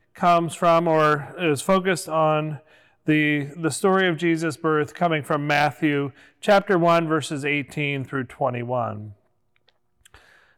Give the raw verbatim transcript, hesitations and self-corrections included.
comes from or is focused on the, the story of Jesus' birth coming from Matthew chapter one, verses eighteen through twenty-one.